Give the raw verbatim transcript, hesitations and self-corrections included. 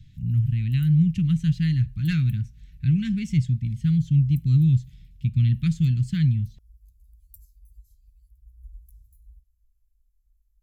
nos revelaban mucho más allá de las palabras. Algunas veces utilizamos un tipo de voz que con el paso de los años